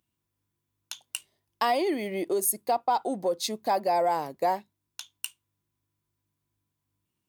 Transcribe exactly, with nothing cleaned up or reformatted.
Anyị riri osikapa ụbọchị ụka gara aga.